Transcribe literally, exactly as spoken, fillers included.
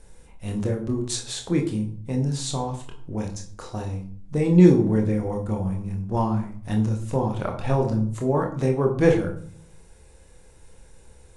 and their boots squeaking in the soft, wet clay. They knew where they were going and why, and the thought upheld them, for they were bitter.